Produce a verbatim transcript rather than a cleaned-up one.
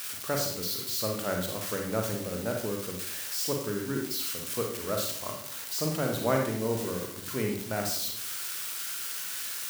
precipices, sometimes offering nothing but a network of slippery roots for the foot to rest upon, sometimes winding over between masses